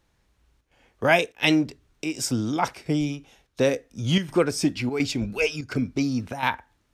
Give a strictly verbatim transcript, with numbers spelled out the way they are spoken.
right? And it's lucky that you've got a situation where you can be that